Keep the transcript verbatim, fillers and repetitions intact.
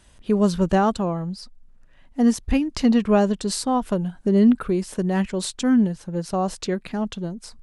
He was without arms, and his paint tended rather to soften than increase the natural sternness of his austere countenance.